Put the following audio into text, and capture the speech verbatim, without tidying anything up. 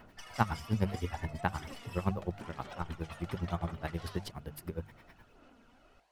大，真的那里还很大，我不知道都不知道，那这个就跟刚刚咱这个是讲的这个